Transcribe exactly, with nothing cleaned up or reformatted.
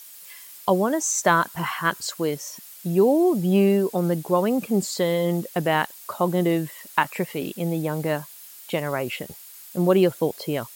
I want to start perhaps with your view on the growing concern about cognitive atrophy in the younger generation. And what are your thoughts here?